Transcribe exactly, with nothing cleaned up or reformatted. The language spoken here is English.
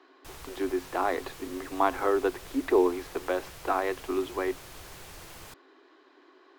to do this diet. You might heard that keto is the best diet to lose weight.